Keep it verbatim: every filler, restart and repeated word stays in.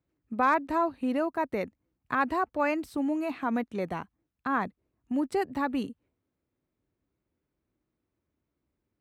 ᱵᱟᱨ ᱫᱷᱟᱣ ᱦᱤᱨᱟᱹᱣ ᱠᱟᱛᱮᱫ ᱟᱫᱷᱟ ᱯᱚᱭᱮᱱᱴ ᱥᱩᱢᱩᱝ ᱮ ᱦᱟᱢᱮᱴ ᱞᱮᱫᱟ ᱟᱨ ᱢᱩᱪᱟᱹᱫ ᱫᱷᱟᱹᱵᱤᱡ